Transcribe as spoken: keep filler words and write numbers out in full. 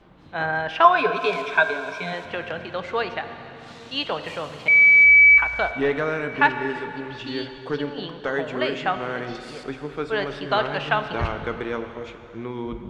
呃，稍微有一点点差别，我先就整体都说一下。第一种就是我们前卡特，它是一批经营同类商品的企业，为了提高这个商品的